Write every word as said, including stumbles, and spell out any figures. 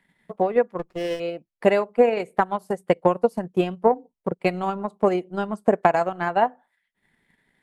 Apoyo porque creo que estamos, este, cortos en tiempo, porque no hemos podi no hemos preparado nada.